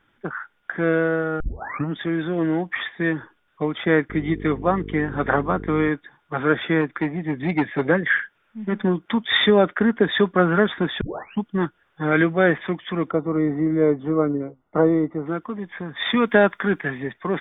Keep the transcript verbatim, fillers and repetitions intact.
к промсвязуемому обществе, получает кредиты в банке, отрабатывает, возвращает кредиты, двигается дальше. Поэтому тут все открыто, все прозрачно, все доступно. Любая структура, которая изъявляет желание проверить и ознакомиться, все это открыто здесь. Просто